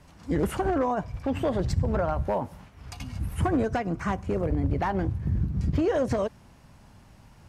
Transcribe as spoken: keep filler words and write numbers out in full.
손으로 국솥을 짚어버려 갖고 손 여기까지 다 뒤어버렸는데 나는 뒤어서